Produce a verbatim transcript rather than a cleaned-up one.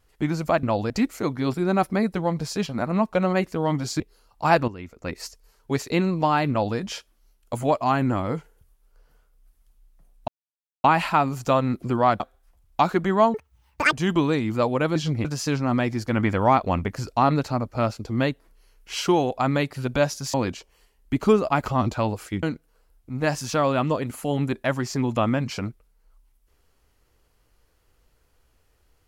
Because if I know I did feel guilty, then I've made the wrong decision, and I'm not going to make the wrong decision. I believe, at least, within my knowledge of what I know, I have done the right. I could be wrong. I do believe that whatever decision I make is going to be the right one, because I'm the type of person to make sure I make the best decision. Because I can't tell the future. Necessarily, I'm not informed in every single dimension.